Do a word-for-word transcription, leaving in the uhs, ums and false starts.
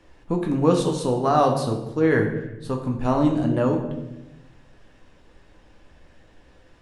Who can whistle so loud, so clear, so compelling a note?